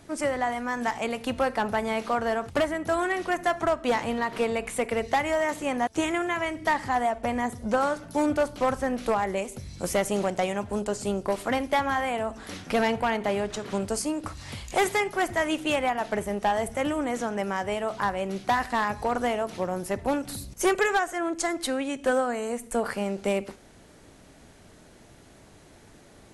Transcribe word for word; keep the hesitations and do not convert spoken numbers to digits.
De la demanda, el equipo de campaña de Cordero presentó una encuesta propia en la que el exsecretario de Hacienda tiene una ventaja de apenas dos puntos porcentuales, o sea cincuenta y uno punto cinco, frente a Madero, que va en cuarenta y ocho punto cinco. Esta encuesta difiere a la presentada este lunes, donde Madero aventaja a Cordero por once puntos. Siempre va a ser un chanchullo y todo esto, gente.